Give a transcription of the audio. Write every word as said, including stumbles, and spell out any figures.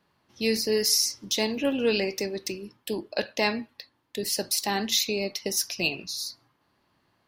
Uses general relativity to attempt to substantiate his claims.